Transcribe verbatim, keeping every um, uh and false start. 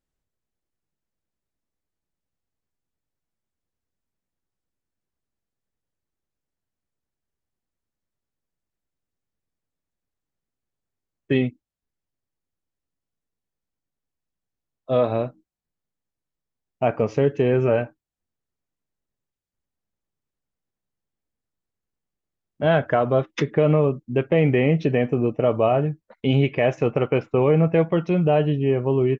Sim. Aham. Ah, com certeza, é. É, acaba ficando dependente dentro do trabalho, enriquece outra pessoa e não tem oportunidade de evoluir